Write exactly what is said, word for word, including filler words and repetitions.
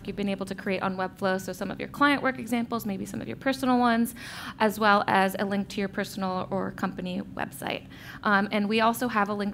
you've been able to create on Webflow, so some of your client work examples, maybe some of your personal ones, as well as a link to your personal or company website. Um, and we also have a link